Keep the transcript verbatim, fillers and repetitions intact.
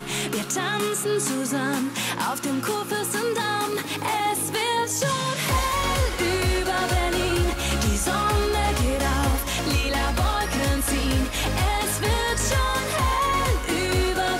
Wir tanzen zusammen auf dem Kurfürstendamm. Es wird schon hell über Berlin, die Sonne geht auf, lila Wolken ziehen. Es wird schon hell über